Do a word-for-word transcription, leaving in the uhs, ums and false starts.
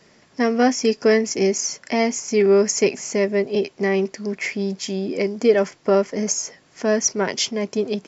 Number sequence IS S Zero six seven eight nine two three G and Date of birth IS First March nineteen eighty